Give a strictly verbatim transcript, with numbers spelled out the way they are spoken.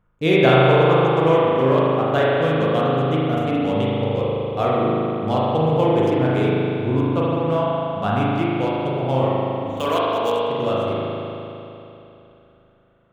এই দান-বৰঙাসকলৰ ভিতৰত আটাইতকৈ গতানুগতিক আছিল বণিকসকল, আৰু মঠসমূহৰ বেছিভাগেই গুৰুত্বপূৰ্ণ বাণিজ্যিক পথসমূহৰ ওচৰত অৱস্থিত আছিল।